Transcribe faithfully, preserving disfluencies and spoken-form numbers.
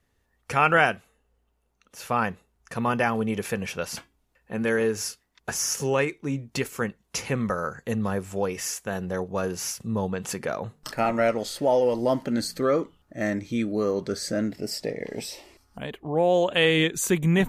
Conrad, it's fine. Come on down. We need to finish this. And there is a slightly different timbre in my voice than there was moments ago. Conrad will swallow a lump in his throat, and he will descend the stairs. All right, roll a signif-